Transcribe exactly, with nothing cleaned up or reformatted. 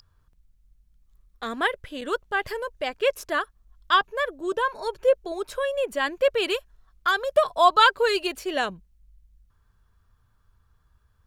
আমার ফেরত পাঠানো প্যাকেজটা আপনার গুদাম অবধি পৌঁছয়নি জানতে পেরে আমি তো অবাক হয়ে গেছিলাম!